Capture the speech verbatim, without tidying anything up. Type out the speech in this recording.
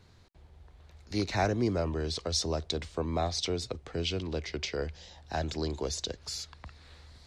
The Academy members are selected from Masters of Persian Literature and Linguistics.